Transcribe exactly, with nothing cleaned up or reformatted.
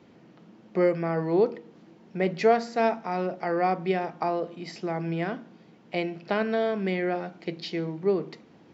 Burmah Road Madrasah Al Arabiah Al Islamiah and Tanah Merah Kechil Road